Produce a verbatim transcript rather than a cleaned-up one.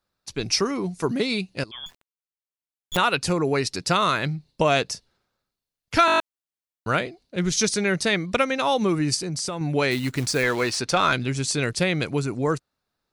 It's been true for me. Not a total waste of time, but kind of, right? It was just an entertainment. But I mean, all movies in some way you can say are a waste of time. They're just entertainment. Was it worth